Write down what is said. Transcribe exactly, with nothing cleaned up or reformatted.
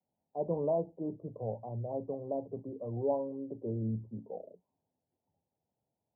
I don't like gay people and I don't like to be around gay people.